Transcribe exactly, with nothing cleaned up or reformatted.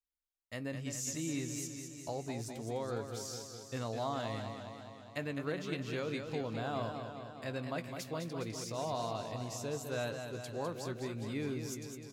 And then he sees all these dwarves in a line, and then Reggie and Jody pull him out, and then Mike explains what he saw, and he says that the dwarves are being used